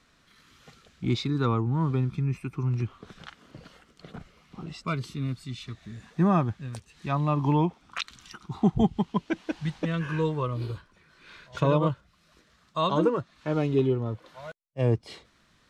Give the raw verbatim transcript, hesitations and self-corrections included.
Yeşili de var bunun ama benimkinin üstü turuncu. Paris'in hepsi iş yapıyor. Değil mi abi? Evet. Yanlar glow. Bitmeyen glow var onda. Kalama. Aldı mı? Hemen geliyorum abi. Evet.